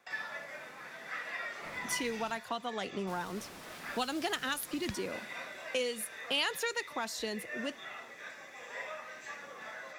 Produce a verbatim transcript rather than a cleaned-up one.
to what I call the lightning round. What I'm going to ask you to do is answer the questions with